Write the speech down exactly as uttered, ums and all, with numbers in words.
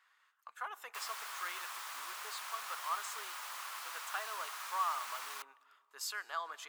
I'm trying to think of something creative to do with this one, but honestly, with a title like Prom, I mean, there's certain elements you